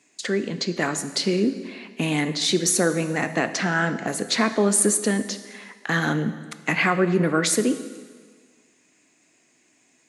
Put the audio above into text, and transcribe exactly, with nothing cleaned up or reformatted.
in two thousand two, and she was serving at that time as a chapel assistant um, at Howard University.